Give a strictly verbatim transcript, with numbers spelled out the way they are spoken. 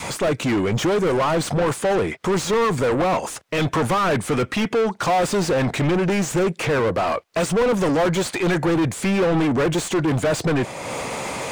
just like you enjoy their lives more fully, preserve their wealth, and provide for the people, causes, and communities they care about. As one of the largest integrated fee-only registered investment